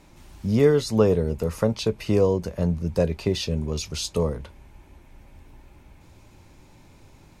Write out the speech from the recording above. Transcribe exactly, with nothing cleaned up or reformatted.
Years later, their friendship healed and the dedication was restored.